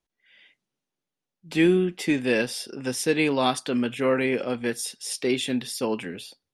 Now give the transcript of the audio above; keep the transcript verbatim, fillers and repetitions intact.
Due to this, the city lost a majority of its stationed soldiers.